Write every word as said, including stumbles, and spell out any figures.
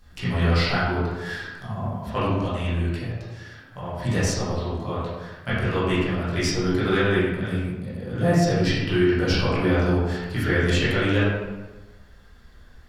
kimagyarságot, a faluban élőket, a Fidesz szavazókat, meg például a békemenet résztvevőket, az elég, elég leegyszerűsítő és beskatujázó kifejezésekkel illet.